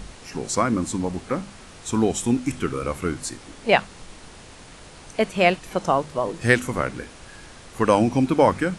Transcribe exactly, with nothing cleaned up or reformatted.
slå seg mens hun var borte, så låste hun ytterdøra fra utsiden. Ja. Et helt fatalt valg. Helt forferdelig. For da hun kom tilbake,